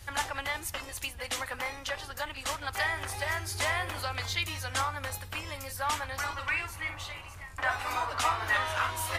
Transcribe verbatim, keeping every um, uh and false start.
I'm like Eminem, spitting the speeds they don't recommend. Judges are gonna be holding up tens, tens, tens. I'm in Shady's anonymous, the feeling is ominous. Will the real Slim Shady stand up from all the commoners?